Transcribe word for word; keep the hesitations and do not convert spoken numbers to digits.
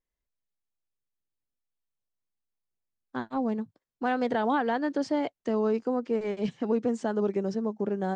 Ah, bueno. Bueno, mientras vamos hablando, entonces te voy como que voy pensando porque no se me ocurre nada.